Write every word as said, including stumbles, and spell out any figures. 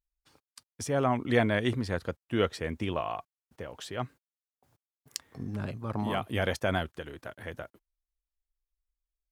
siellä on lienee ihmisiä, jotka työkseen tilaa teoksia. Näin varmaan. Ja järjestää näyttelyitä heitä